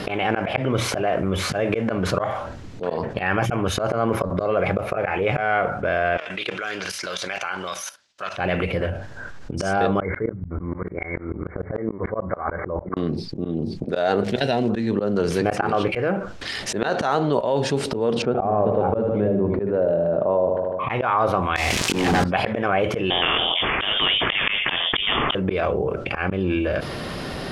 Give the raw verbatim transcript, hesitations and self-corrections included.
يعني انا بحب المسلسلات المسلسلات جدا بصراحه. اه. يعني مثلا المسلسلات انا المفضله اللي بحب اتفرج عليها بيكي بلايندرز، لو سمعت عنه اتفرجت عليه قبل كده. ده س- ماي فيفورت، يعني مسلسلي المفضل على الاطلاق. مم. مم. ده انا سمعت عنه بيجي بلايندرز ده سمعت عنه قبل كتير. كده. سمعت عنه اه وشفت برضه شويه اه مقتطفات منه كده. اه. حاجه عظمه يعني. انا مم. بحب نوعيه ال- قلبي او عامل